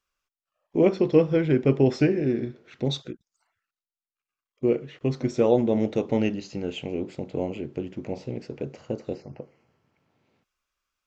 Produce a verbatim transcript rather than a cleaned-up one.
Ouais, sur toi, ça, j'avais pas pensé, et je pense que, ouais, je pense que ça rentre dans mon top un des destinations. J'avoue que Santorin, j'avais pas du tout pensé, mais que ça peut être très très sympa.